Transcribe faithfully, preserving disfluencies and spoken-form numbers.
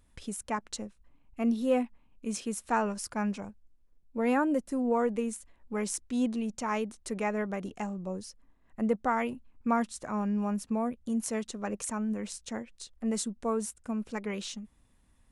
his captive, and here is his fellow scoundrel. Whereon the two worthies were speedily tied together by the elbows, and the party marched on once more in search of Alexander's church and the supposed conflagration.